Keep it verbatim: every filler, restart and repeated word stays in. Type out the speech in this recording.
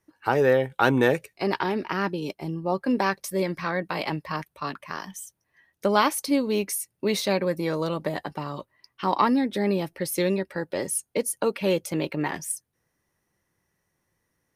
Hi there, I'm Nick. And I'm Abby, and welcome back to the Empowered by Empath podcast. The last two weeks, we shared with you a little bit about how on your journey of pursuing your purpose, it's okay to make a mess.